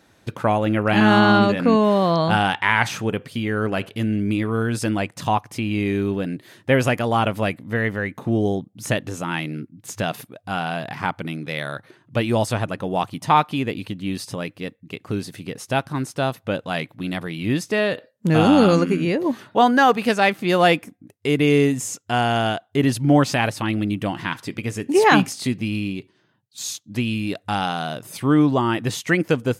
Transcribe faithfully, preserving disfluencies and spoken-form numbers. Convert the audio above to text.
crawling around. Oh, and, cool. Uh, Ash would appear like in mirrors and like talk to you. And there's like a lot of like very, very cool set design stuff uh, happening there. But you also had like a walkie-talkie that you could use to like get, get clues if you get stuck on stuff. But like we never used it. No, um, look at you. Well, no, because I feel like it is uh, it is more satisfying when you don't have to, because it yeah. speaks to the the uh, through line, the strength of the